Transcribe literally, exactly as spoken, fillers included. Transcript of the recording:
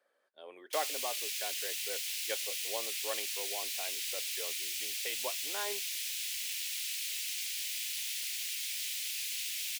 Uh, when we were talking about those contracts there, guess what? The one that's running for a long time is Seth Jones. He's being paid, what, nine...